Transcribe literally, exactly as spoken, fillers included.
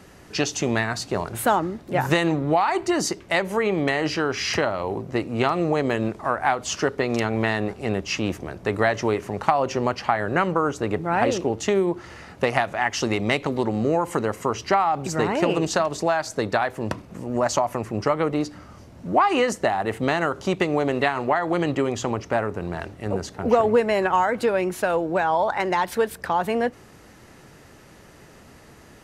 just too masculine. Some, yeah. Then why does every measure show that young women are outstripping young men in achievement? They graduate from college in much higher numbers, they get right. high school too, they have actually, they make a little more for their first jobs, right. they kill themselves less, they die from less often from drug O Ds. Why is that? If men are keeping women down, why are women doing so much better than men in this country? Well, women are doing so well, and that's what's causing the